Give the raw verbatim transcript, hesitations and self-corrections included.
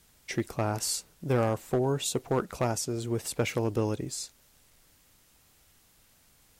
Tree class, there are four support classes with special abilities.